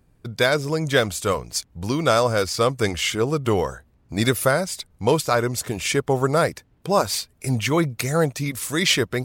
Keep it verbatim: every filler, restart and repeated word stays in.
Dazzling gemstones. Blue Nile has something she'll adore. Need it fast? Most items can ship overnight. Plus, enjoy guaranteed free shipping